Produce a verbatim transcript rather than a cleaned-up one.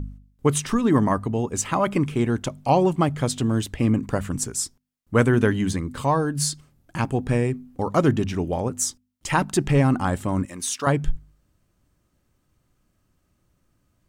What's truly remarkable is how I can cater to all of my customers' payment preferences. Whether they're using cards, Apple Pay, or other digital wallets, Tap to Pay on iPhone and Stripe